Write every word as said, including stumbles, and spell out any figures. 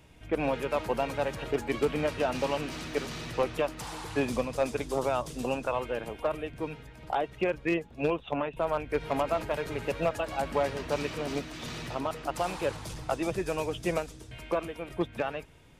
মর্যাদা প্রদান করার ক্ষেত্রে দীর্ঘদিনের যে আন্দোলন প্রখ্যাত গণতান্ত্রিক ভাবে আন্দোলন করা যায় ওকার लेकिन আজকের যে মূল সমস্যা মানকে সমাধান करे के लिए कितना तक आगे है ओकर लेकिन हमारे असम के आदिवासी जनगोष्ठी में ओकर लेकिन कुछ जाने